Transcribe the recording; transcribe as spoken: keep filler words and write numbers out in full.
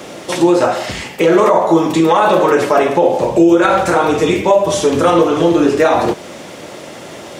E allora ho continuato a voler fare hip hop. Ora tramite l'hip hop sto entrando nel mondo del teatro.